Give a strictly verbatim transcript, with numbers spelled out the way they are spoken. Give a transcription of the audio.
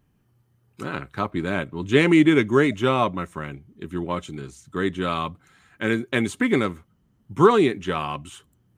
Ah, copy that. Well, Jamie, you did a great job, my friend, if you're watching this. Great job. And, and speaking of brilliant jobs,